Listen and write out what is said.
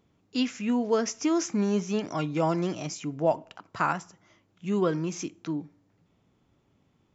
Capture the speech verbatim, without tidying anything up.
if you were still sneezing or yawning as you walked past you will miss it too